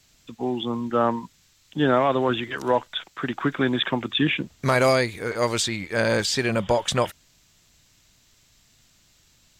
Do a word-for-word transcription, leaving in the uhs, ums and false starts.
and um, you know, otherwise you get rocked pretty quickly in this competition. Mate, I obviously uh, sit in a box not